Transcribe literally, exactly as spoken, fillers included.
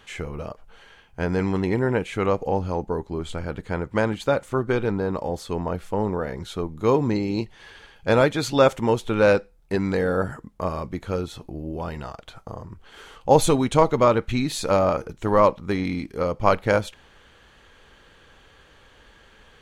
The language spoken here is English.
showed up. And then when the internet showed up, all hell broke loose. I had to kind of manage that for a bit, and then also my phone rang. So go me. And I just left most of that in there uh, because why not? Um, also, we talk about a piece uh, throughout the uh, podcast.